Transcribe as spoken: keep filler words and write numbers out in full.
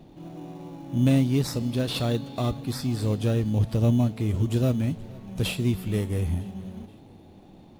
मैं ये समझा शायद आप किसी ज़ौजाए मोहतरमा के हुजरा में तशरीफ़ ले गए हैं।